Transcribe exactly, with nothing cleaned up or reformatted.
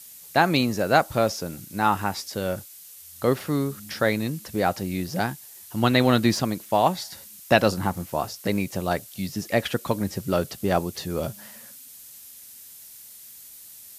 that means that that person now has to go through training to be able to use that. And when they want to do something fast, that doesn't happen fast. They need to like use this extra cognitive load to be able to uh,